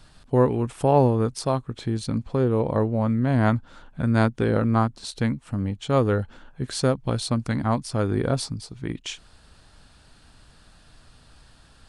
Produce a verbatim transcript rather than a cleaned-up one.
For it would follow that Socrates and Plato are one man, and that they are not distinct from each other, except by something outside the essence of each.